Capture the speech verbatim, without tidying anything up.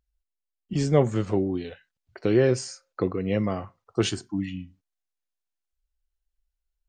I znów wywołuje. Kto jest, kogo nie ma, kto się spóźni.